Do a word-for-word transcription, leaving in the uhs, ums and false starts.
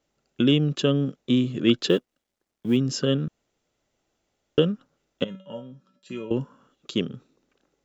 Lim Cherng Yih Richard Vincent Ng and Ong Tjoe Kim